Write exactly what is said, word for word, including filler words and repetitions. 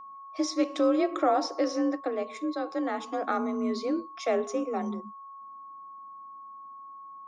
His Victoria Cross is in the collections of the National Army Museum, Chelsea, London.